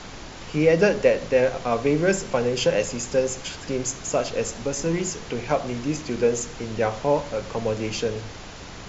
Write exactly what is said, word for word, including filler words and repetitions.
He added that there are various financial assistance schemes such as bursaries to help needy students in their hall accommodation.